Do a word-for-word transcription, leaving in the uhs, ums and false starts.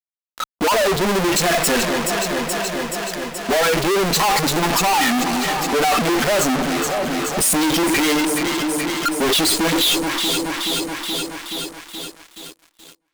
What I do to be tempted, what I do in talking to my client without me present, sneaky peek, witchy switch.